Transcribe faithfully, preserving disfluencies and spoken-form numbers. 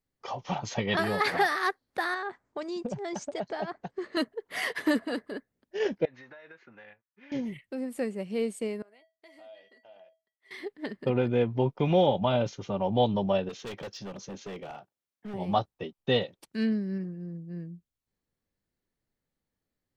顔ぶら下げあるようなあ、あった。お兄ちゃんしてた。時代ですね。うんそうですね、平成のね。はいはい。それで僕も毎朝その門の前で生活指導の先生がはい。もう待っていて、うんうんうんうん。